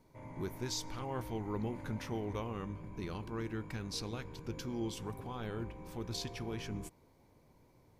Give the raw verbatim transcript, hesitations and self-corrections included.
With this powerful remote-controlled arm, the operator can select the tools required for the situation.